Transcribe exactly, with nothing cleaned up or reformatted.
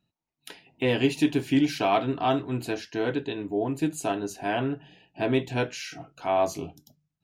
Er richtete viel Schaden an und zerstörte den Wohnsitz seines Herrn Hermitage Castle.